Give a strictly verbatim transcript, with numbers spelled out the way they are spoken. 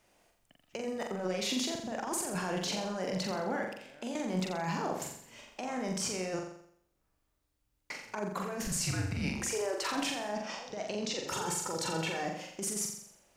in relationship, but also how to channel it into our work and into our health and into our growth as human beings. You know, Tantra, the ancient classical Tantra, is this